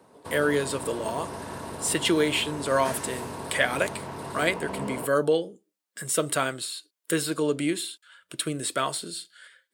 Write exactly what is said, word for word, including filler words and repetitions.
areas of the law, situations are often chaotic, right? There can be verbal and sometimes physical abuse between the spouses.